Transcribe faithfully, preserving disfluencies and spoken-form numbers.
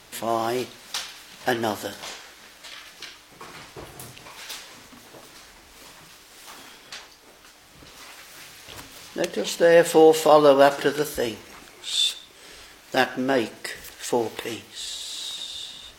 by another. Let us therefore follow after the things that make for peace.